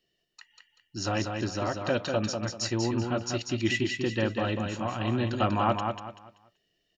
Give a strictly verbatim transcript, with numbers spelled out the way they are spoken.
Seit besagter Transaktion hat sich die Geschichte der beiden Vereine dramatisch